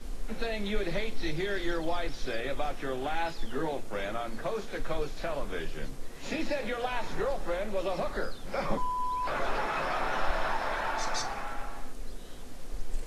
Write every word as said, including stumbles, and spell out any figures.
Thing you would hate to hear your wife say about your last girlfriend on Coast to Coast television. She said your last girlfriend was a hooker.